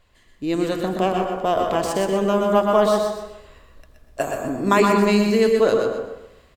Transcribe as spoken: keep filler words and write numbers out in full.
Íamos então para, para, para a serra, andávamos lá quase mais de meio dia